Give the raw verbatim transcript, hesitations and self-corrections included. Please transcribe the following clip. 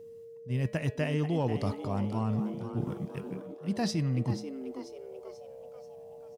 Niin, että, että ei luovutakaan, vaan mitä siinä niin kuin